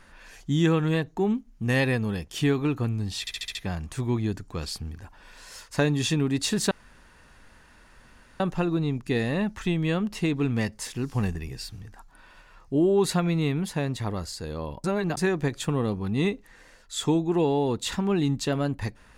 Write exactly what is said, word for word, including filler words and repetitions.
이현우의 꿈, 넬의 노래, 기억을 걷는 시간 두 곡 이어 듣고 왔습니다. 사연 주신 우리 칠삼팔구 님께 프리미엄 테이블 매트를 보내드리겠습니다. 오오삼이 님 사연 잘 왔어요. 안녕하세요 백촌오라버니. 속으로 참을 인자만 백